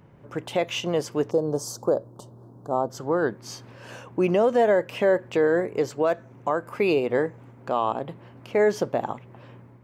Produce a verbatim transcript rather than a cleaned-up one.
Protection is within the script, God's words. We know that our character is what our Creator, God, cares about.